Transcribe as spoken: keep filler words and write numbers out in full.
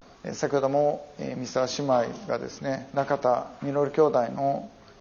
先ほども三沢姉妹がですね、中田実兄弟の